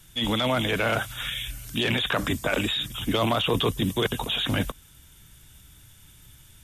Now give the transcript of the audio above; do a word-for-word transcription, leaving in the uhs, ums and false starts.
De ninguna manera bienes capitales, yo más otro tipo de cosas que me